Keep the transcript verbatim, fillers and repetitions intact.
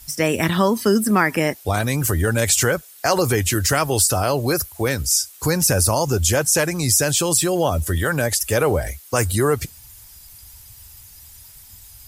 Stay at Whole Foods Market. Planning for your next trip? Elevate your travel style with Quince. Quince has all the jet-setting essentials you'll want for your next getaway, like European.